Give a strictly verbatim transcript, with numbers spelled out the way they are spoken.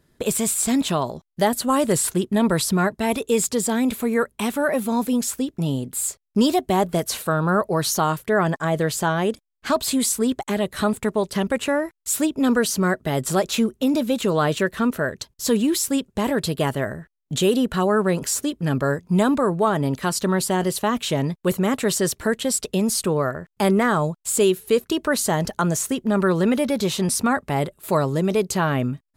is essential. That's why the Sleep Number Smart Bed is designed for your ever-evolving sleep needs. Need a bed that's firmer or softer on either side? Helps you sleep at a comfortable temperature? Sleep Number Smart Beds let you individualize your comfort, so you sleep better together. J D Power ranks Sleep Number number one in customer satisfaction with mattresses purchased in-store. And now, save fifty percent on the Sleep Number Limited Edition Smart Bed for a limited time.